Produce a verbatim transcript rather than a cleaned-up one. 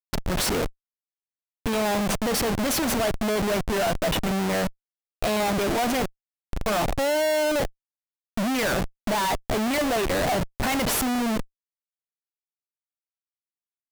pursue. And this was, this was like midway through our freshman year, and it wasn't for a whole year that a year later, of kind of seeing